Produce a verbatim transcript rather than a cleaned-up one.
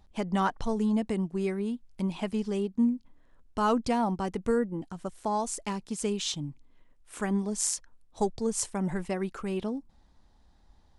Had not Paulina been weary and heavy-laden, bowed down by the burden of a false accusation, friendless, hopeless from her very cradle?